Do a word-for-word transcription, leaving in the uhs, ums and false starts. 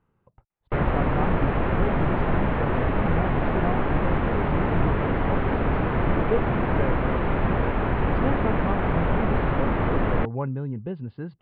one million businesses